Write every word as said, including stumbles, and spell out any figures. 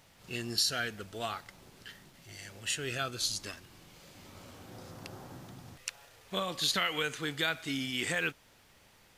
inside the block. And we'll show you how this is done. Well, to start with, we've got the head of